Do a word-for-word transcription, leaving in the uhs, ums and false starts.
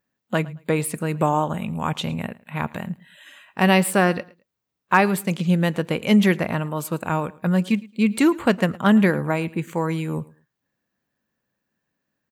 like basically bawling, watching it happen. And I said, I was thinking he meant that they injured the animals without, I'm like, you you do put them under right before you